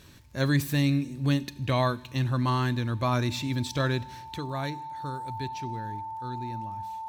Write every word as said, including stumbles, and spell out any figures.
Everything went dark in her mind and her body. She even started to write her obituary early in life.